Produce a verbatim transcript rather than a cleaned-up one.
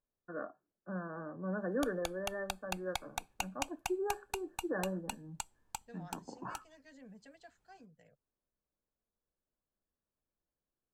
ただ、うん、まあなんか夜眠れない感じだから、なんかあんまシリアス系好きじゃないんだよね。でもあの、進撃の巨人めちゃめちゃ深いんだよ。